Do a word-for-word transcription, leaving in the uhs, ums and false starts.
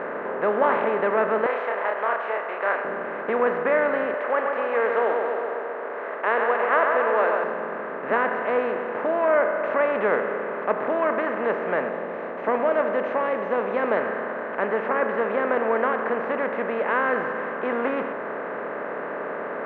The wahi, the revelation, had not yet begun. He was barely twenty years old. And what happened was that a poor trader, a poor businessman from one of the tribes of Yemen, and the tribes of Yemen were not considered to be as elite